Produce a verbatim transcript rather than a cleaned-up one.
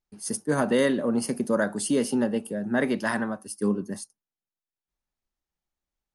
sest pühade eel on isegi tore, kui siia-sinna tekivad märgid lähenevatest jõuludest.